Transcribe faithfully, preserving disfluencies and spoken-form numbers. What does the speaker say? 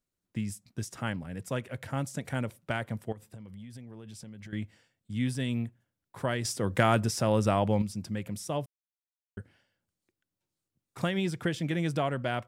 these this timeline. It's like a constant kind of back and forth with him of using religious imagery, using Christ or God to sell his albums and to make himself, claiming he's a Christian, getting his daughter baptized,